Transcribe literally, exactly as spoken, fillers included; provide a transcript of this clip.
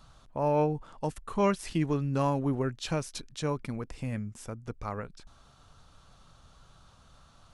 "Oh, of course he will know we were just joking with him," said the parrot.